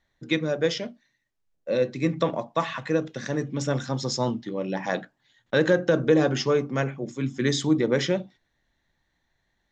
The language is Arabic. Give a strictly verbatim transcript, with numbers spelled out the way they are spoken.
تجيبها يا باشا، آه، تيجي انت مقطعها كده بتخانة مثلا خمسة سنتي ولا حاجة. بعد كده تتبلها بشوية ملح وفلفل اسود يا باشا.